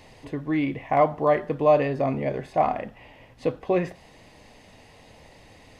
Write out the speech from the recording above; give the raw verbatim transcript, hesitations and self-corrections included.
to read how bright the blood is on the other side. So please